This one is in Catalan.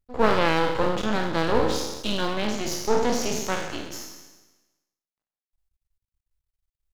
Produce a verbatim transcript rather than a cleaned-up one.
Juega al conjunt andalús i només disputa sis partits.